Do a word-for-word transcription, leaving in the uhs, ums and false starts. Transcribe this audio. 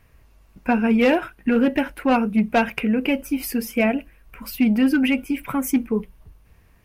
Par ailleurs, le répertoire du parc locatif social poursuit deux objectifs principaux.